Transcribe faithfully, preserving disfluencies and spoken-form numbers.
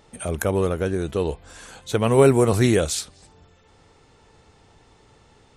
al cabo de la calle de todo. José Manuel, buenos días.